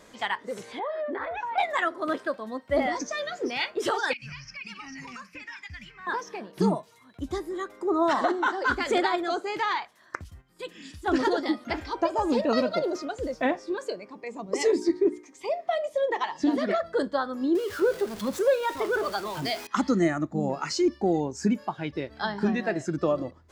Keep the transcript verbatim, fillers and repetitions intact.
から。でもそんな何してんだろうこの人と思って。いらっしゃいますね。確かに確かに。この世代だから今。確かに。そう。いたずらっ子の世代の世代。関さんもそうじゃないですか。カッペさん先輩の子にもしますでしょ。しますよねカッペさんもね。先輩にするんだから。伊坂君とあの耳ふとか突然やってくるとかので。あとねあのこう足こうスリッパ履いて組んでたりするとあの